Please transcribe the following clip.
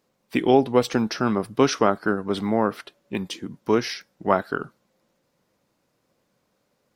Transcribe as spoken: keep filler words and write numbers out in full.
The Old Western term of "bushwhacker" was morphed into "bush whacker".